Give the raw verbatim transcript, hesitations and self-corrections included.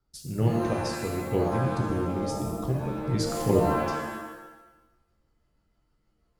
Non-classical recording to be released in compact disc format.